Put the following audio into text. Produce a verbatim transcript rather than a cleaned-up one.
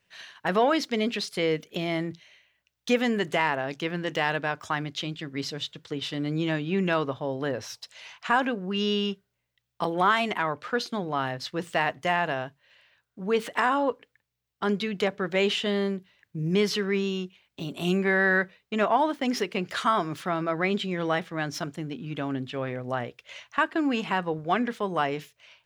I've always been interested in, given the data, given the data about climate change and resource depletion, and you know, you know the whole list, how do we align our personal lives with that data without undue deprivation, misery, and anger, you know, all the things that can come from arranging your life around something that you don't enjoy or like? How can we have a wonderful life